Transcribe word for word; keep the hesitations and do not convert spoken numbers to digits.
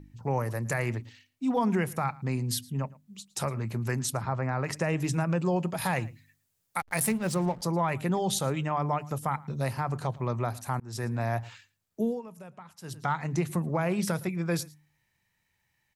Floyd, then Davies. You wonder if that means you're not totally convinced about having Alex Davies in that middle order, but hey, I think there's a lot to like. And also, you know, I like the fact that they have a couple of left-handers in there. All of their batters bat in different ways. I think that there's